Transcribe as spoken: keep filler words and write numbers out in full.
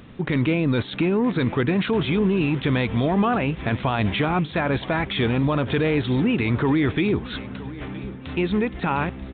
who can gain the skills and credentials you need to make more money and find job satisfaction in one of today's leading career fields. Isn't it time